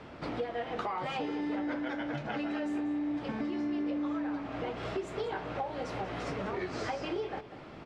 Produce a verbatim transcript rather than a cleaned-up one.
together and play together. Because it gives me the honor, like he's there always for us, you know. I believe it.